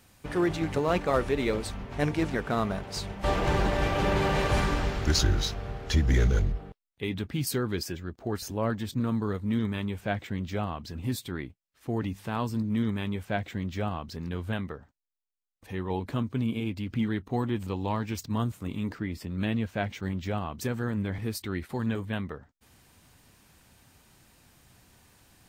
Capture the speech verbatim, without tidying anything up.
Encourage you to like our videos and give your comments. This is T B N N. A D P Services reports largest number of new manufacturing jobs in history, forty thousand new manufacturing jobs in November. Payroll company A D P reported the largest monthly increase in manufacturing jobs ever in their history for November.